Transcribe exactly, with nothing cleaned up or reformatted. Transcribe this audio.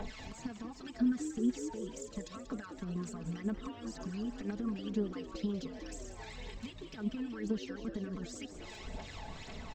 has also become a safe space to talk about things like menopause, grief, and other major life changes. Vicki Duncan wears a shirt with the number six.